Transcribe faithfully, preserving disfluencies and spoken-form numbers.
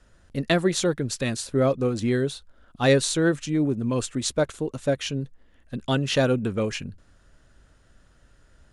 In every circumstance throughout those years, I have served you with the most respectful affection and unshadowed devotion.